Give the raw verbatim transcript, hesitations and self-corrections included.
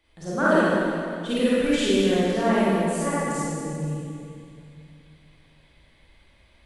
As a mother, she could appreciate her anxiety and sadness